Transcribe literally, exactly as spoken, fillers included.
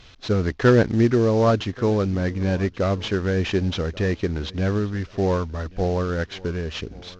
So the current meteorological and magnetic observations are taken as never before by polar expeditions.